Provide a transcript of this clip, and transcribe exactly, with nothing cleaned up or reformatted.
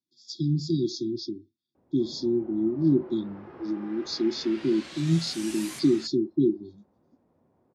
青色小手，第十为日本羽毛球协会当时的技术会员。